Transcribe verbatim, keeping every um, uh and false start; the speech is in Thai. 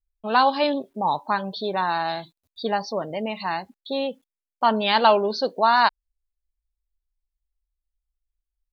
เล่าให้หมอฟังทีละทีละส่วนได้ไหมคะที่ตอนเนี้ยเรารู้สึกว่า